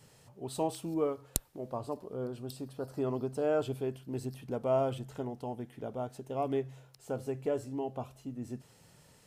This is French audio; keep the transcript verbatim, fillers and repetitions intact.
Au sens où, euh, bon, par exemple, euh, je me suis expatrié en Angleterre, j'ai fait toutes mes études là-bas, j'ai très longtemps vécu là-bas, et cetera. Mais ça faisait quasiment partie des études.